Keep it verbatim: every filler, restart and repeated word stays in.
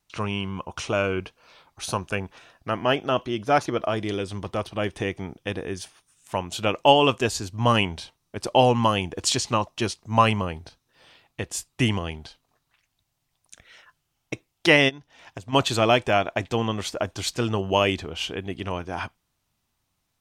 stream or cloud or something. Now, it might not be exactly about idealism, but that's what I've taken it is from. So that all of this is mind. It's all mind. It's just not just my mind. It's the mind. Again, as much as I like that, I don't understand. There's still no why to it. And, you know,